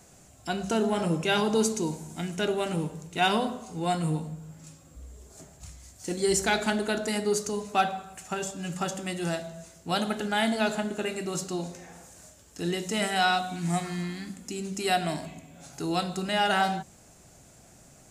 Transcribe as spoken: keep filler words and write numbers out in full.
अंतर वन हो, क्या हो दोस्तों, अंतर वन हो, क्या हो, वन हो। चलिए इसका खंड करते हैं दोस्तों, पार्ट फर्स्ट फर्स्ट में जो है वन बटा नाइन का खंड करेंगे दोस्तों। तो लेते हैं आप हम तीन तिया नौ, तो वन तो नहीं आ रहा,